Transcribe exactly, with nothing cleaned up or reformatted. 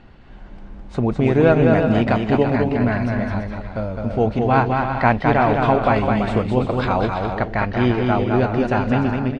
สมมติมีเรื่องแบบนี้กับผู้ร่วมงานขึ้นมาใช่ไหมครับคุณโฟคิดว่าการที่เราเข้าไปมีส่วนร่วมกับเขากับการที่เราเลือกที่จะไม่มี